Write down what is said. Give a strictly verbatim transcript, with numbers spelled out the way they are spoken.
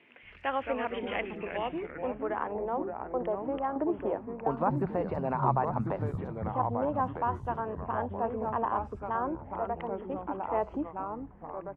Daraufhin habe ich mich einfach beworben und wurde angenommen und seit vier Jahren bin ich hier. Und was gefällt dir an deiner Arbeit am besten? Ich habe mega Spaß daran, Veranstaltungen aller Art zu planen. Da kann ich richtig kreativ sein.